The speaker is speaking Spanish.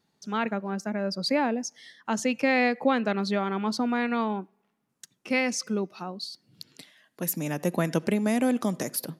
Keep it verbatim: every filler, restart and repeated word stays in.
marcas con estas redes sociales. Así que cuéntanos, Johanna, más o menos, ¿qué es Clubhouse? Pues mira, te cuento primero el contexto.